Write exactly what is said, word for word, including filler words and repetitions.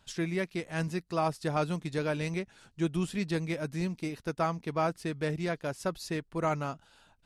Australia के एंजिक class जहाजों की जगह लेंगे, जो दूसरी जंग अजीम के इख्तिताम के बाद से बहरिया का सबसे पुराना